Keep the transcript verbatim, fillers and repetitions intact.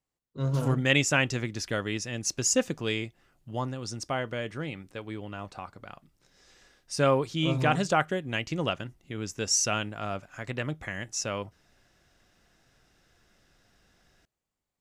mm-hmm. for many scientific discoveries, and specifically one that was inspired by a dream that we will now talk about. So he uh-huh. got his doctorate in nineteen eleven. He was the son of academic parents. So